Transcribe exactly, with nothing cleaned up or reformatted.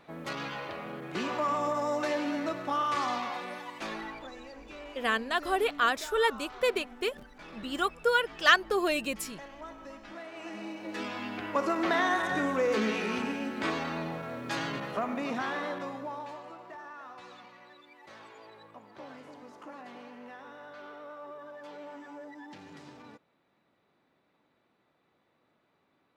রান্নাঘরে আরশোলা দেখতে দেখতে বিরক্ত আর ক্লান্ত হয়ে গেছি।